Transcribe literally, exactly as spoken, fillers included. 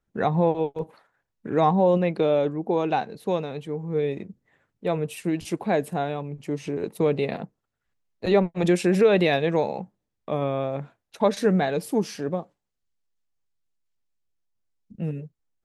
然后，然后那个如果懒得做呢，就会要么去吃快餐，要么就是做点，要么就是热一点那种呃超市买的速食吧。嗯。